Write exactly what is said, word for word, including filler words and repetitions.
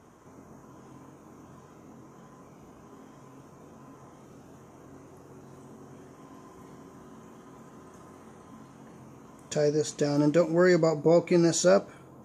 Tie this down, and don't worry about bulking this up.